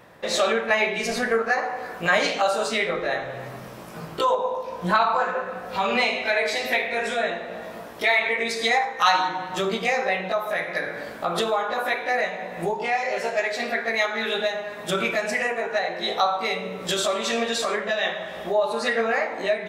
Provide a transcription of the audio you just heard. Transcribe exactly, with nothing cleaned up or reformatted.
Solute ना ही dissociate होता है ना ही एसोसिएट होता है। तो यहाँ पर हमने करेक्शन फैक्टर जो है क्या इंट्रोड्यूस किया है, आई, जो कि क्या है वेन टॉप फैक्टर। अब जो वेन टॉप फैक्टर है वो क्या है, ऐसा करेक्शन फैक्टर यहाँ पे यूज होता है जो कि कंसीडर करता है कि आपके जो सॉल्यूशन में जो सॉलिड डाला है वो एसोसिएट हो रहा है या